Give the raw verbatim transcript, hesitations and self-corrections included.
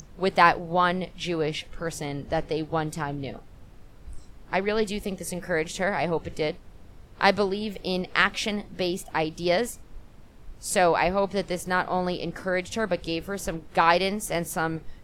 with that one Jewish person that they one time knew. I really do think this encouraged her. I hope it did. I believe in action-based ideas. So I hope that this not only encouraged her, but gave her some guidance and some